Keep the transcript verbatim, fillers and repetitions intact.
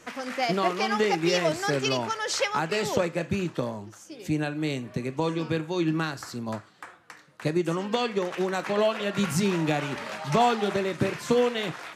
con te, no, perché non, non devi capivo, esserlo. Non ti riconoscevo Adesso più. Hai capito, sì. Finalmente, che voglio sì. per voi il massimo. Capito? Non voglio una colonia di zingari, voglio delle persone